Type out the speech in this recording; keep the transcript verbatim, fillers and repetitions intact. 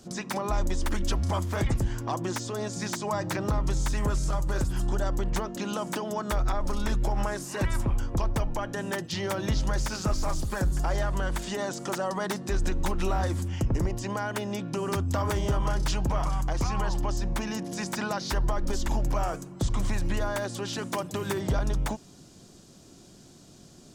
Sick, my life is picture perfect. I've been so insist so I can have a serious harvest. Could I be drunk in love, don't wanna have a liquor mindset. Got up bad energy, unleash my scissors aspect. I have my fears, cause I already taste the good life. Imitimari Nick Doro, Tawe Yaman Juba. I see responsibility, still I share back the school bag. School fees B I S, we shake control, Yannick.